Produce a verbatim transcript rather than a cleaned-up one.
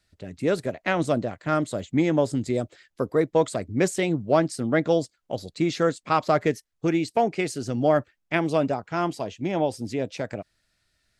ideas. Go to amazon.com slash Mia Molson Zia for great books like Missing, Once, and Wrinkles. Also t-shirts, pop sockets, hoodies, phone cases, and more. Amazon.com slash Mia Molson Zia. Check it out.